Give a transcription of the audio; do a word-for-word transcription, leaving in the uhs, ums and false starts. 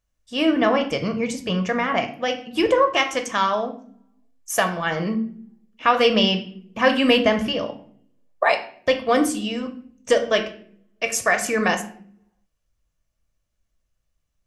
You know I didn't. You're just being dramatic. Like, you don't get to tell someone how they made, how you made them feel. Right. Like, once you, like, express your mess.